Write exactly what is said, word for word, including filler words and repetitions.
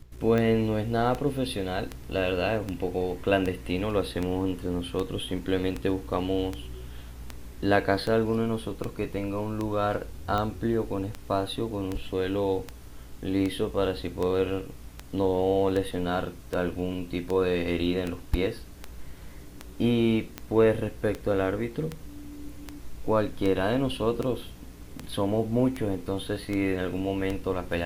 Pues no es nada profesional, la verdad es un poco clandestino, lo hacemos entre nosotros, simplemente buscamos la casa de alguno de nosotros que tenga un lugar amplio, con espacio, con un suelo liso para así poder no lesionar algún tipo de herida en los pies. Y pues respecto al árbitro, cualquiera de nosotros, somos muchos, entonces si en algún momento la pelea